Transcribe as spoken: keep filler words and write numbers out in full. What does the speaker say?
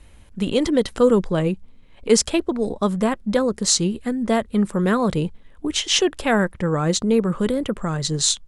The intimate photoplay is capable of that delicacy and that informality which should characterize neighborhood enterprises.